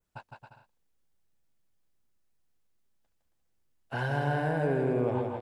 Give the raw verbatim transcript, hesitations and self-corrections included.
อ่าเออว่ะ